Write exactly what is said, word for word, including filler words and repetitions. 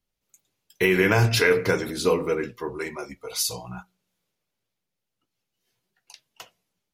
Elena cerca di risolvere il problema di persona.